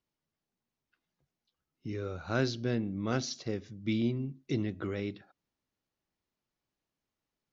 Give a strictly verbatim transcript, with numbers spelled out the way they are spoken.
Your husband must have been in a great hurry.